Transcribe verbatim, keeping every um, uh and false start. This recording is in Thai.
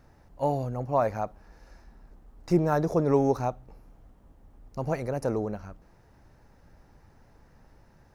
โอ้น้องพลอยครับทีมงานทุกคนรู้ครับน้องพลอยเองก็น่าจะรู้นะครับ